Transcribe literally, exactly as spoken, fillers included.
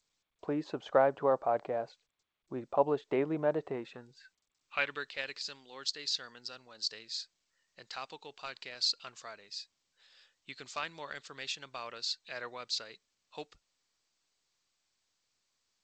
Please subscribe to our podcast. We publish daily meditations, Heidelberg Catechism Lord's Day sermons on Wednesdays, and topical podcasts on Fridays. You can find more information about us at our website, hope